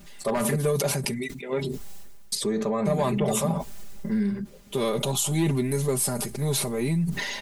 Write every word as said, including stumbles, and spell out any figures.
طبعا الفيلم دوت اخد كميه جوائز. التصوير طبعا طبعا رهيب ضخم. تحفه. مم. ت- تصوير بالنسبه لسنه اتنين وسبعين